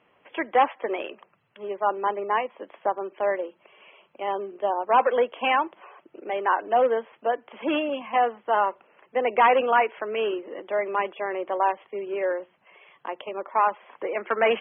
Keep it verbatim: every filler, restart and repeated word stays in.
Mister Destiny. He is on Monday nights at seven thirty. And uh, Robert Lee Camp may not know this, but he has uh, been a guiding light for me during my journey the last few years. I came across the information